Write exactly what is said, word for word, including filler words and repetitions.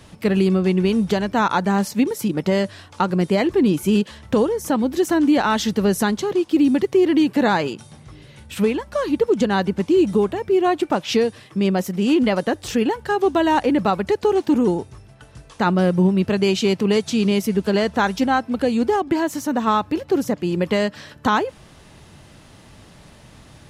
කරලීම වෙනුවෙන් ජනතා අදහස් විමසීමට අගමැති ඇල්බනීසි ටෝරස් සමුද්‍ර සන්ධිය ආශ්‍රිතව සංචාරය කිරීමට තීරණය කරයි. ශ්‍රී ලංකා හිටපු ජනාධිපති ගෝඨාභය රාජපක්ෂ මේ මාසදී නැවතත් ශ්‍රී ලංකාව බලා එන බවට තොරතුරු. තම භූමි ප්‍රදේශය තුළ චීනය සිදු කළ තර්ජනාත්මක යුද අභ්‍යාස සඳහා පිළිතුරු සැපීමට තායි